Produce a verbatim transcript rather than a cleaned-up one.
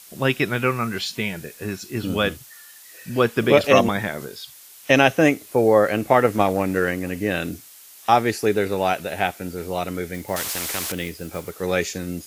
like it and I don't understand it. Is is mm-hmm. what what the biggest well, and, problem I have is. And I think for and part of my wondering, and again, obviously there's a lot that happens. There's a lot of moving parts in companies and public relations